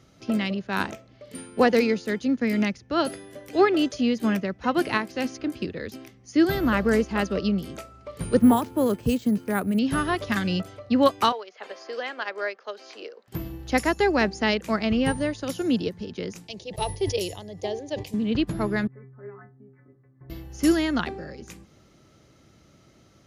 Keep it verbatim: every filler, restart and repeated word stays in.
nineteen ninety-five. Whether you're searching for your next book or need to use one of their public access computers, Siouxland Libraries has what you need. With multiple locations throughout Minnehaha County, you will always have a Siouxland Library close to you. Check out their website or any of their social media pages and keep up to date on the dozens of community programs they put on each week. Siouxland Libraries.